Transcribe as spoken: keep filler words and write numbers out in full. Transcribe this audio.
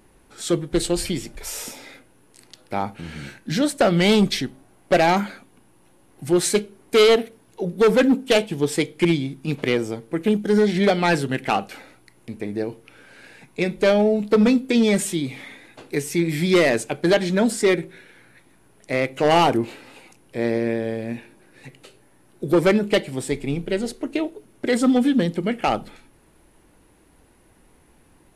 sobre pessoas físicas, tá? Uhum. Justamente para você ter... O governo quer que você crie empresa, porque a empresa gira mais o mercado, entendeu? Então, também tem esse, esse viés. Apesar de não ser é, claro, é, o governo quer que você crie empresas porque a empresa movimenta o mercado.